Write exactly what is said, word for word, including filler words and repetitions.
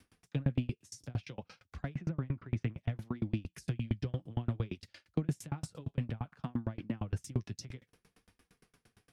going to be special. Prices are increasing every week, so you don't want to wait. Go to S A S open dot com right now to see what the ticket